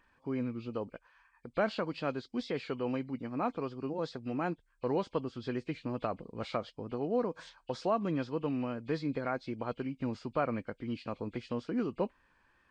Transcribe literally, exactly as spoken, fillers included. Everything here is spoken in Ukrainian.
коли не дуже добре. Перша гучна дискусія щодо майбутнього НАТО розгорнулася в момент розпаду соціалістичного табору Варшавського договору, ослаблення згодом дезінтеграції багатолітнього суперника Північно-Атлантичного Союзу, тобто